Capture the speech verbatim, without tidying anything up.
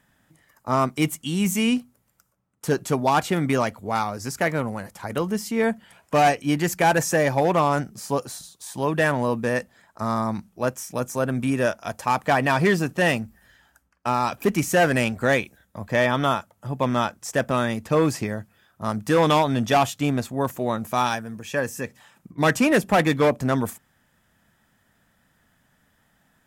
Um, it's easy to to watch him and be like, wow, is this guy going to win a title this year? But you just got to say, hold on, slow, slow down a little bit. Um, let's let's let him beat a, a top guy. Now, here's the thing. Uh, fifty-seven ain't great, okay? I'm not. I hope I'm not stepping on any toes here. Um, Dylan Alton and Josh Demas were four and five, and Brechetta six. Martinez probably could go up to number four.